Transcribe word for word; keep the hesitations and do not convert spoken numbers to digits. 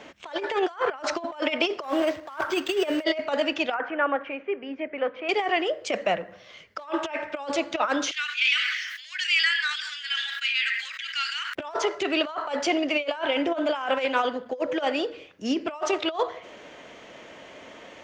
ఫలితంగా రాజగోపాల్ రెడ్డి కాంగ్రెస్ పార్టీకి ఎమ్మెల్యే పదవికి రాజీనామా చేసి బీజేపీలో చేరారని చెప్పారు. కాంట్రాక్ట్ ప్రాజెక్టు అంచనా వ్యయం మూడు వేల నాలుగు వందల ముప్పై ఏడు కోట్లు కాగా ప్రాజెక్టు విలువ పద్దెనిమిది వేల రెండు వందల అరవై నాలుగు కోట్లు అని, ఈ ప్రాజెక్టులో